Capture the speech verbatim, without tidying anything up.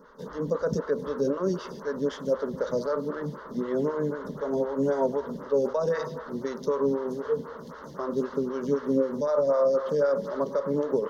Din păcate pierdut de noi, cred eu și datorită hazardului, ghinionului, pentru că am avut, noi am avut două bare, în viitorul Pandurii Târgu Jiu din bara aceea a marcat primul gol.